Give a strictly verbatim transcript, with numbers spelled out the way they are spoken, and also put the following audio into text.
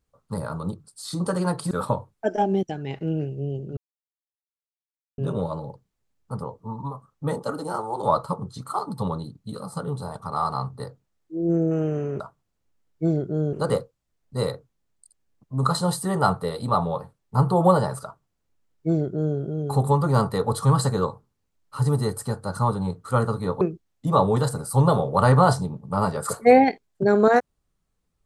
ね、あの、に身体的な傷を、あ、ダメダメ。うんうんうん。でも、あの、なんだろう、ま、メンタル的なものは多分時間とともに癒されるんじゃないかな、なんて。うん。うんうんうん。だって、で、昔の失恋なんて今もう何とも思わないじゃないですか。うんうんうん。高校の時なんて落ち込みましたけど、初めて付き合った彼女に振られた時は、うん。今思い出したってそんなもん笑い話にもならないじゃないですか。ね、名前